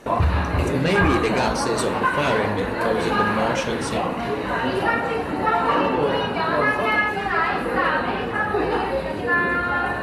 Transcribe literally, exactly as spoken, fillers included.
Maybe the gases of the firing will cause the motion sound.